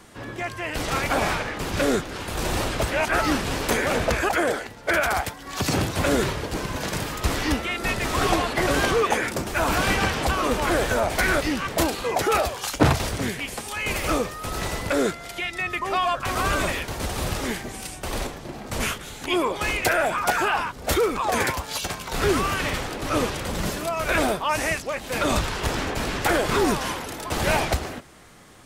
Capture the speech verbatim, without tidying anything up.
Get to him! I got him! Get in the ground! He's bleeding! Getting into car behind He's bleeding! On his with him!